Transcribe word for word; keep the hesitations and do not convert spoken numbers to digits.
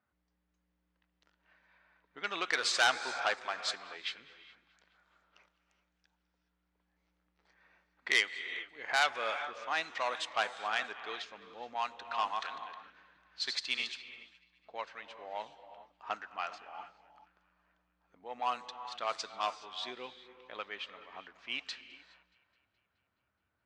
We're going to look at a sample pipeline simulation. Okay, we have a refined products pipeline that goes from Beaumont to Compton, sixteen inch, quarter inch wall, one hundred miles long. The Beaumont starts at mouth of zero, elevation of one hundred feet.